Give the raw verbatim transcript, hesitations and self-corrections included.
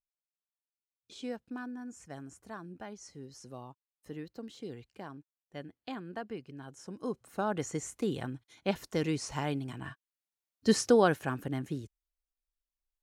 Köpmannen Sven Strandbergs hus var, förutom kyrkan, den enda byggnad som uppfördes i sten efter rysshärjningarna. Du står framför den vita